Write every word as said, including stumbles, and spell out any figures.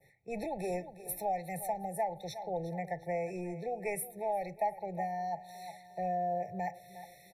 i druge stvari, ne samo za autoškolu, nekakve i druge stvari, tako da... E, ma,